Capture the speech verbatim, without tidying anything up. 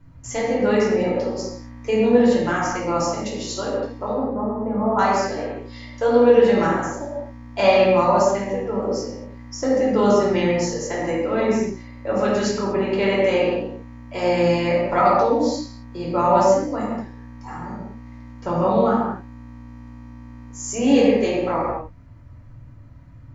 cento e dois nêutrons tem número de massa igual a cento e dezoito? Vamos, vamos enrolar isso aí. Então, o número de massa é igual a cento e doze. cento e doze menos sessenta e dois, eu vou descobrir que ele tem é, prótons igual a cinquenta. Tá? Então, vamos lá. Se ele tem prótons